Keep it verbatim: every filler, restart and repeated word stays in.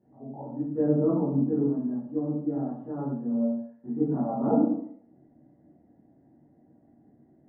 d'un comité d'organisation qui a la charge euh, de ces carnavals.